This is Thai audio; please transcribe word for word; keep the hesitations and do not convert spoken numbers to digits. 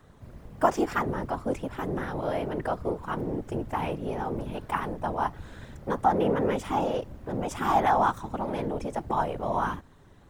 ก็ที่ผ่านมาก็คือที่ผ่านมาเว้ยมันก็คือความจริงใจที่เรามีให้กันแต่ว่าณตอนนี้มันไม่ใช่มันไม่ใช่แล้วอะเขาก็ต้องเรียนรู้ที่จะปล่อยเพราะว่า